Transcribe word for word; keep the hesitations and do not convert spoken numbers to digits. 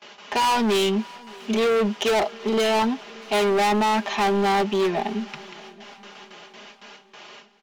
高宁、刘国梁, and Rama Kannabiran.